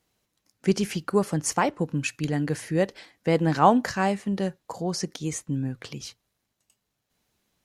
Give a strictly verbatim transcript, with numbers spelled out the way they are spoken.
Wird die Figur von zwei Puppenspielern geführt, werden raumgreifende, große Gesten möglich.